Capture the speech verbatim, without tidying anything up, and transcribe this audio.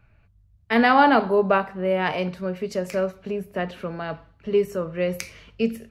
And I want to go back there and to my future self, please start from a place of rest. It's